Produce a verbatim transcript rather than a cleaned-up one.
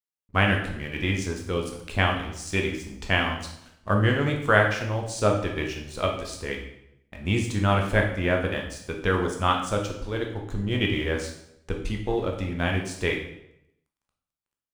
Minor communities, as those of counties, cities, and towns, are merely fractional subdivisions of the state, and these do not affect the evidence that there was not such a political community as the people of the United States.